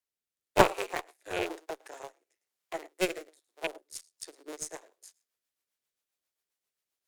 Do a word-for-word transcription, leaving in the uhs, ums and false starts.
but he had found a guide, and it didn't want to miss out.